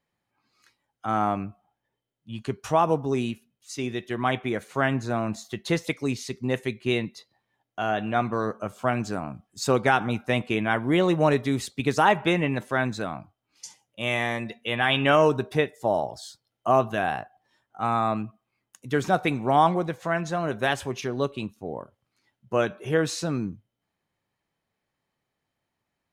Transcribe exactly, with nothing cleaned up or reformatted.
Um, you could probably see that there might be a friend zone, statistically significant uh, number of friend zone. So it got me thinking, I really want to do, because I've been in the friend zone and, and I know the pitfalls of that. Um, there's nothing wrong with the friend zone if that's what you're looking for, but here's some,